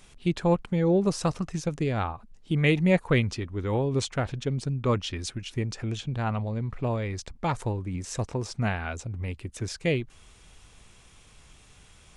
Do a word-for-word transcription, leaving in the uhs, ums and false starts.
He taught me all the subtleties of the art. He made me acquainted with all the stratagems and dodges which the intelligent animal employs to baffle these subtle snares and make its escape.